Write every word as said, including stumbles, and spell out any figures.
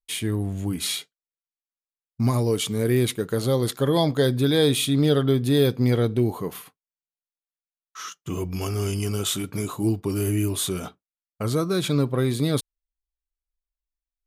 ввысь. Молочная речка казалась кромкой, отделяющей мир людей от мира духов. «Чтоб мной ненасытный хул подавился», — озадаченно произнес